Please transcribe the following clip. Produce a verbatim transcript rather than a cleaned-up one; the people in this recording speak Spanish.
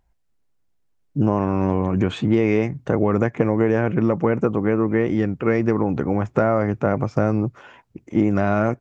No, no, no, no, yo sí llegué. ¿Te acuerdas que no querías abrir la puerta? Toqué, toqué y entré y te pregunté cómo estabas, qué estaba pasando. Y nada,